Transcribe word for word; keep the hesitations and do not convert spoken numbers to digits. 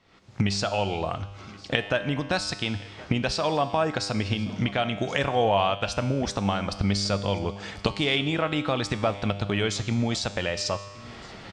missä ollaan. Että niin kuin tässäkin, niin tässä ollaan paikassa, mihin, mikä niin kuin eroaa tästä muusta maailmasta, missä sä oot ollut. Toki ei niin radikaalisti välttämättä kuin joissakin muissa peleissä